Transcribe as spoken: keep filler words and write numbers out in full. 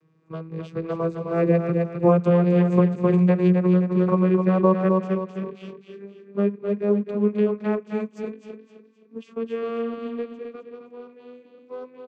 És hogy nem az a mágát volt, hogy hogy minden éven ilyen Amerikába felcsok, meg meg elutulni akár kétszer, és hogy